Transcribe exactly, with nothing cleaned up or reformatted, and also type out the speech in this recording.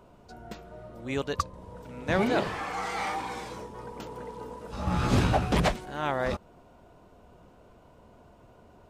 wield it. And there we go. Alright.